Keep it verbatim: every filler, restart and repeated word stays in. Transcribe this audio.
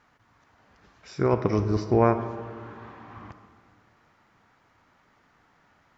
все от рождества